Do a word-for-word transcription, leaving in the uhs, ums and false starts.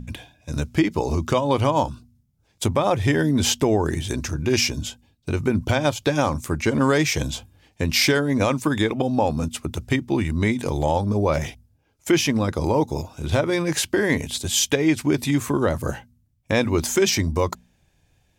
and the people who call it home. It's about hearing the stories and traditions that have been passed down for generations and sharing unforgettable moments with the people you meet along the way. Fishing like a local is having an experience that stays with you forever. And with FishingBook,